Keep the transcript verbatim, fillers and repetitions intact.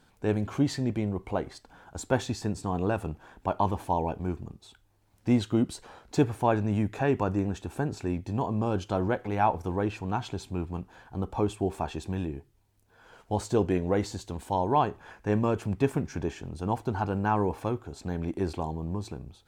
They have increasingly been replaced, especially since nine eleven, by other far-right movements. These groups, typified in the U K by the English Defence League, did not emerge directly out of the racial nationalist movement and the post-war fascist milieu. While still being racist and far-right, they emerged from different traditions and often had a narrower focus, namely Islam and Muslims.